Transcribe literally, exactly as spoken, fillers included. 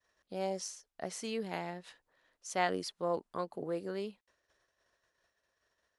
Yes, I see you have, sadly spoke Uncle Wiggily.